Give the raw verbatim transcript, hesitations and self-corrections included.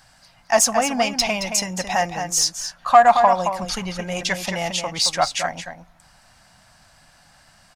As a way to maintain its independence, Carter Hawley completed a major financial restructuring.